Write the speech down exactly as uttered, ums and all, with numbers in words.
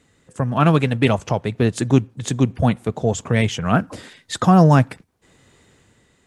from, I know we're getting a bit off topic, but it's a good, it's a good point for course creation, right? It's kind of like